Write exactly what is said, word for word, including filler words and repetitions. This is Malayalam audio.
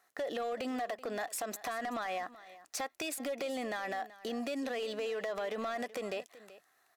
ലോഡിംഗ് നടക്കുന്ന സംസ്ഥാനമായ ഛത്തീസ്ഗഡിൽ നിന്നാണ് ഇന്ത്യൻ റെയിൽവേയുടെ വരുമാനത്തിന്റെ